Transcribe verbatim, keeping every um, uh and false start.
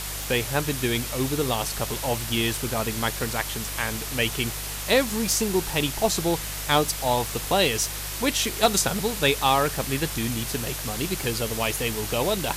they have been doing over the last couple of years regarding microtransactions and making every single penny possible out of the players. Which, understandable, they are a company that do need to make money because otherwise they will go under.